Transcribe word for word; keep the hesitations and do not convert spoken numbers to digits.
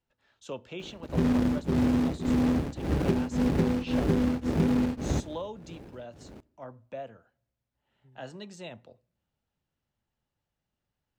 So a patient with a low respiratory muscle spasm will take massive shallow breaths. Slow, deep breaths are better. As an example,